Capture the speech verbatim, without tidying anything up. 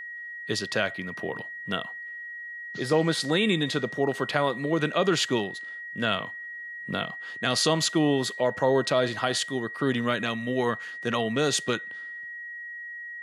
is attacking the portal? No. Is Ole Miss leaning into the portal for talent more than other schools? No. No. Now, some schools are prioritizing high school recruiting right now more than Ole Miss, but